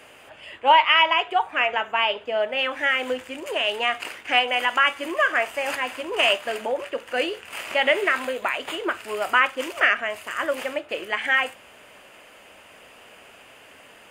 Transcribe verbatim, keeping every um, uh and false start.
Rồi ai lấy chốt Hoàng là vàng chờ neo hai mươi chín ngàn nha. Hàng này là ba mươi chín đó, Hoàng sale hai mươi chín ngàn từ bốn mươi ki lô gam cho đến năm mươi bảy ki lô gam mặt vừa ba mươi chín mà Hoàng xả luôn cho mấy chị là hai